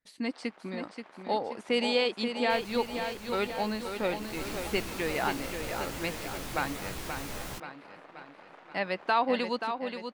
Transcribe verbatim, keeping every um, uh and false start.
Üstüne çıkmıyor. O seriye ihtiyacı yok. Öyle onu söylüyor, hissettiriyor yani. Meslek bence. Evet, daha Hollywood, daha Hollywood